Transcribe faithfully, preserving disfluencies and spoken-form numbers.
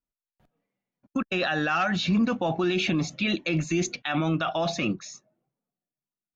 Today a large Hindu population still exists among the Osings.